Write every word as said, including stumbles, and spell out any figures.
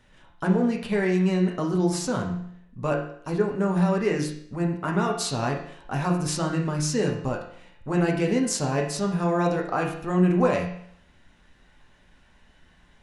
I'm only carrying in a little sun, but I don't know how it is. When I'm outside, I have the sun in my sieve, but when I get inside, somehow or other, I've thrown it away.